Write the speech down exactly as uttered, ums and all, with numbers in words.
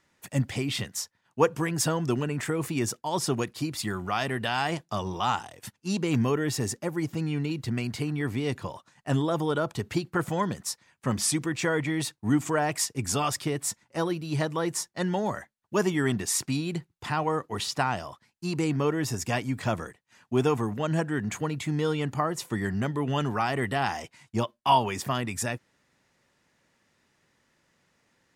and patience. What brings home the winning trophy is also what keeps your ride or die alive. eBay Motors has everything you need to maintain your vehicle and level it up to peak performance, from superchargers, roof racks, exhaust kits, L E D headlights, and more. Whether you're into speed, power, or style, eBay Motors has got you covered. With over one hundred twenty-two million parts for your number one ride or die, you'll always find exactly